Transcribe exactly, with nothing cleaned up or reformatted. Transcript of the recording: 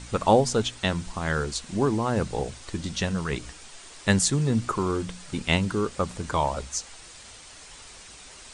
but all such empires were liable to degenerate, and soon incurred the anger of the gods.